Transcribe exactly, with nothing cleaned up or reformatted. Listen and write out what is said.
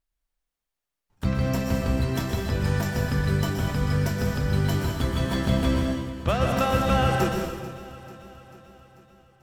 Buzz, buzz, buzz.